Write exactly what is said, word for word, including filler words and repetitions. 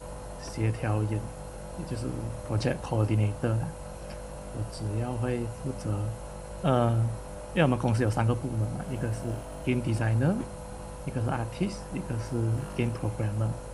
协调员，也就是 project coordinator 啦。我主要会负责，呃，因为我们公司有三个部门嘛，一个是 game designer， 一个是 artist， 一个是 game programmer。